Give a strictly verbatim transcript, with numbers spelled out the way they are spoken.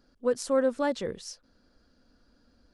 What sort of ledgers?